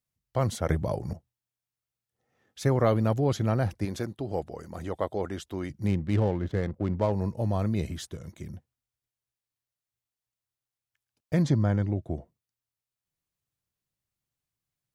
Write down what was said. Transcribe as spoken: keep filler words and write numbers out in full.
Panssarivaunu. Seuraavina vuosina nähtiin sen tuhovoima, joka kohdistui niin viholliseen kuin vaunun omaan miehistöönkin. Ensimmäinen luku.